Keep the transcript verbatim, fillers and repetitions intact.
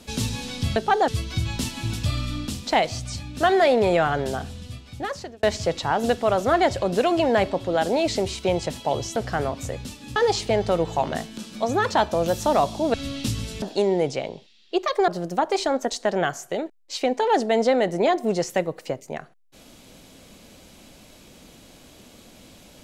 Wypada... Cześć, mam na imię Joanna. Nadszedł wreszcie czas, by porozmawiać o drugim najpopularniejszym święcie w Polsce, Wielkanocy. Zwane święto ruchome. Oznacza to, że co roku w inny dzień. I tak nawet w dwa tysiące czternastym świętować będziemy dnia dwudziestego kwietnia.